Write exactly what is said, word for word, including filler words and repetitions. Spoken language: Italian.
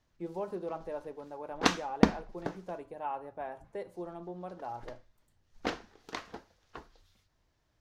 Più volte durante la seconda guerra mondiale alcune città dichiarate aperte furono bombardate.